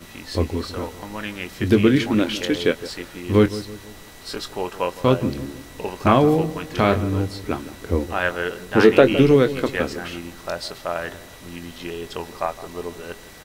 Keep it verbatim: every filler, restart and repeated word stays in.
pogórko. Gdy byliśmy na szczycie, pod nim małą, czarną plamkę, może tak dużą jak kapelusz.